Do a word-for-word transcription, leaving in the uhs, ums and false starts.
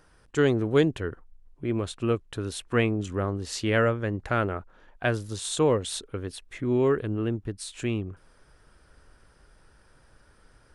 During the winter, we must look to the springs round the Sierra Ventana as the source of its pure and limpid stream.